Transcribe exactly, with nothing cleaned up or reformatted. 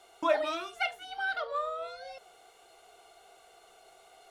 ด้วยมึงเซ็กซี่มากอะมึง